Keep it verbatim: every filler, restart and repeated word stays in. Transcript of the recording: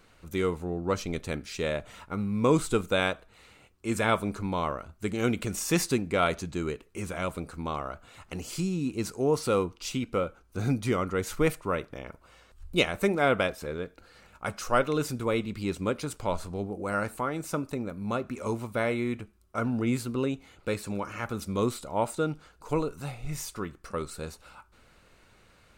of the overall rushing attempt share, and most of that is Alvin Kamara. The only consistent guy to do it is Alvin Kamara, and he is also cheaper than DeAndre Swift right now. Yeah, I think that about says it. I try to listen to A D P as much as possible, but where I find something that might be overvalued unreasonably based on what happens most often, call it the history process.